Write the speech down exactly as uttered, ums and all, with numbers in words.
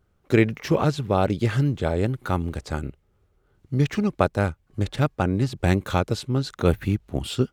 Credit چھ از واریاہن جاین کم گژھان۔ مےٚ چھنہٕ پتاہ مےٚ چھا پننس بینک کھاتس منز کٲفی پونٛسہٕ۔